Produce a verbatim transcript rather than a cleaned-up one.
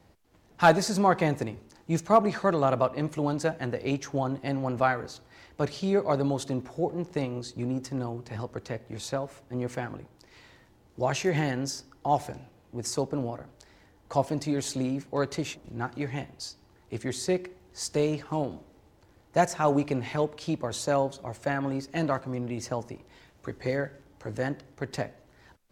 Hi, this is Mark Anthony. You've probably heard a lot about influenza and the H one N one virus, but here are the most important things you need to know to help protect yourself and your family. Wash your hands often with soap and water. Cough into your sleeve or a tissue, not your hands. If you're sick, stay home. That's how we can help keep ourselves, our families, and our communities healthy. Prepare, prevent, protect.